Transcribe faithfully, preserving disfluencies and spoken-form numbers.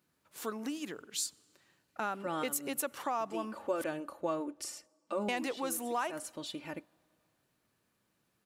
For leaders, um, it's it's a problem. The quote unquote. Oh, and it was like successful. She had a